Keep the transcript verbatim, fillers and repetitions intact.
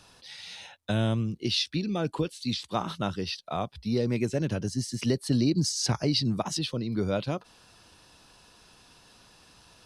Ähm, ich spiele mal kurz die Sprachnachricht ab, die er mir gesendet hat. Das ist das letzte Lebenszeichen, was ich von ihm gehört habe.